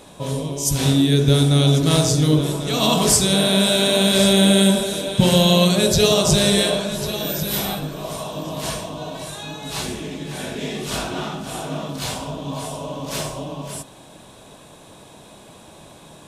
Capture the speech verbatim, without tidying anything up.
سیدنا المظلوم یا حسین با اجازه